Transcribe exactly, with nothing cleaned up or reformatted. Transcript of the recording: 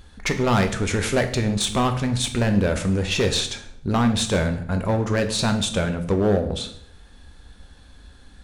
Electric light was reflected in sparkling splendour from the schist, limestone and old red sandstone of the walls.